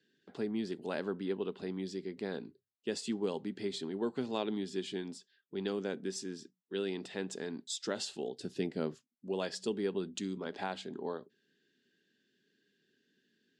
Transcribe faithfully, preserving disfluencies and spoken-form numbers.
play music. Will I ever be able to play music again? Yes, you will. Be patient. We work with a lot of musicians. We know that this is really intense and stressful to think of, will I still be able to do my passion? Or